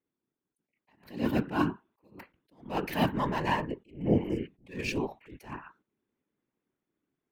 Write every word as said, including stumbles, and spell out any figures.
Après le repas, Cook tomba gravement malade et mourut deux jours plus tard.